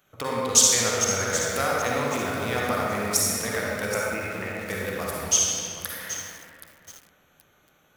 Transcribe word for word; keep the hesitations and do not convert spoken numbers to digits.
Τρόντος ένατος με δεκαεπτά, ενώ η Λαμία παραμένει στην δέκατη τέταρτη με πέντε βαθμούς.